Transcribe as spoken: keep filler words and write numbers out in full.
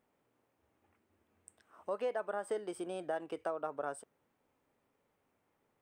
Oke, udah berhasil di sini dan kita udah berhasil